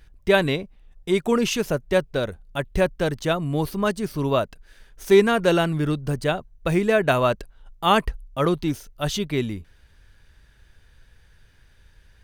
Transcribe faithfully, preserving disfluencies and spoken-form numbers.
त्याने एकोणीसशे सत्त्यात्तर अठ्ठ्यात्तरच्या मोसमाची सुरुवात सेनादलांविरुद्धच्या पहिल्या डावात आठ अडोतीस अशी केली.